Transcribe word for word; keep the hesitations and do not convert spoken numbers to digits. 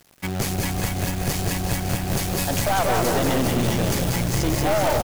and travel within Indonesia. See more.